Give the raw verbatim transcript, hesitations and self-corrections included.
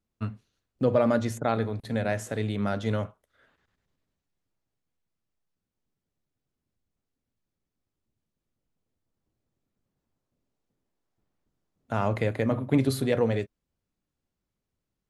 Mm. Dopo la magistrale continuerà a essere lì, immagino. Ah, ok, ok. Ma quindi tu studi a Roma, hai detto?